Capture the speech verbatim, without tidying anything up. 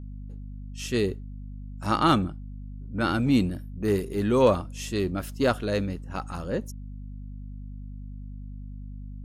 שהעם מאמין באלוה שמבטיח להם את הארץ,